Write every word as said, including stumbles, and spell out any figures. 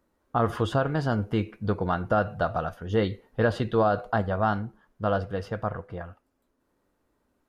El fossar més antic documentat de Palafrugell era situat a llevant de l'església parroquial.